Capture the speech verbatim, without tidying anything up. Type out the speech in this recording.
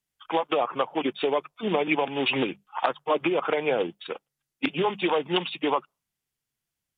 складах находятся вакцины, они вам нужны, а склады охраняются. Идемте возьмем себе вакцину.